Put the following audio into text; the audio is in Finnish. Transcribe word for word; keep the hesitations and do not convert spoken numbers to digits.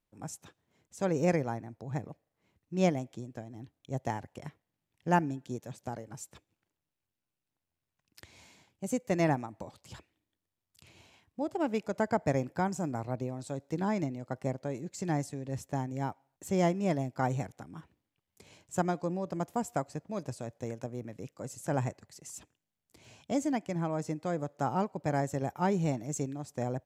Se oli erilainen puhelu, mielenkiintoinen ja tärkeä. Lämmin kiitos tarinasta. Ja sitten elämänpohtia. Muutama viikko takaperin Kansanradioon soitti nainen, joka kertoi yksinäisyydestään ja se jäi mieleen kaihertamaan. Samoin kuin muutamat vastaukset muilta soittajilta viime viikkoisissa lähetyksissä. Ensinnäkin haluaisin toivottaa alkuperäiselle aiheen esiin nostajalle